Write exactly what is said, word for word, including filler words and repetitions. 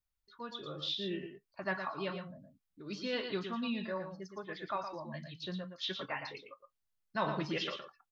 挫折是他在考验我们，有一些有时候命运给我们一些挫折是告诉我们你真的不适合干这个，那我会接受的。